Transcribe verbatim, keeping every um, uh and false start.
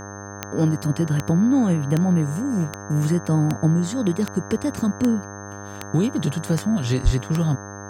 On est tenté de répondre non, évidemment, mais vous, vous êtes en, en mesure de dire que peut-être un peu. Oui, mais de toute façon, j'ai, j'ai toujours un